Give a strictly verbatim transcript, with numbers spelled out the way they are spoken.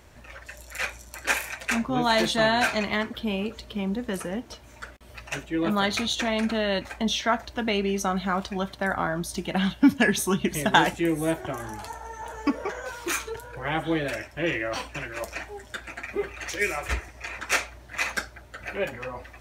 Uncle Elijah and Aunt Kate came to visit. Elijah's trying to instruct the babies on how to lift their arms to get out of their sleep okay, sacks. Lift your left arm. We're halfway there. There you go. Good girl. See that? Good girl.